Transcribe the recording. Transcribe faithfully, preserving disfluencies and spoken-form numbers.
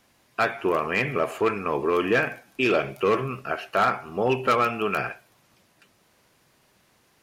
Actualment la font no brolla i l'entorn està molt abandonat.